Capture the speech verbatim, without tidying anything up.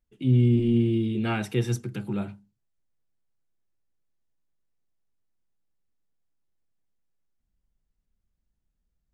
Y nada, es que es espectacular.